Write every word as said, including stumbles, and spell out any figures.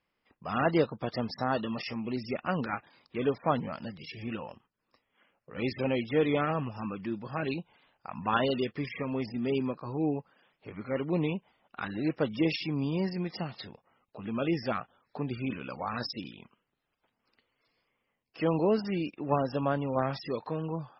baada ya kupata msaada wa mashambulizi ya anga yaliyofanywa na jeshi hilo. Rais wa Nigeria Muhammadu Buhari, ambaye aliapishwa mwezi Mei mwaka huu, hivi karibuni alilipa jeshi miezi mitatu kulimaliza kundi hilo la waasi. Kiongozi wa zamani wa waasi wa Kongo